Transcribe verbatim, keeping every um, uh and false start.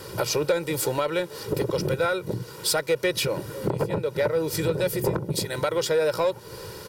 absolutamente infumable que Cospedal saque pecho diciendo que ha reducido el déficit y sin embargo se haya dejado